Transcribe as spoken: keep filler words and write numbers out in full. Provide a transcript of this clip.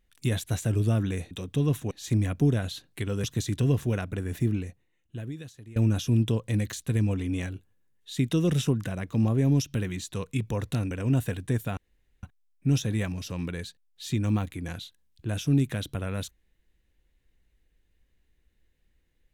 y hasta saludable. Todo fue, si me apuras, que lo de es que si todo fuera predecible, la vida sería un asunto en extremo lineal. Si todo resultara como habíamos previsto y por tanto era una certeza, no seríamos hombres, sino máquinas, las únicas para las